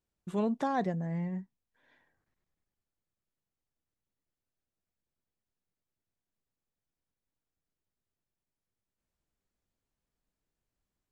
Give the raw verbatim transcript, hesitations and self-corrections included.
voluntária, né?